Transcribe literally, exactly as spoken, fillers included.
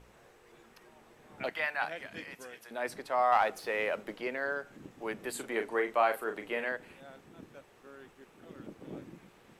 Again, uh, it's, it's a nice guitar. I'd say a beginner would. This would be a great buy for a beginner. Yeah, it's not that very good color.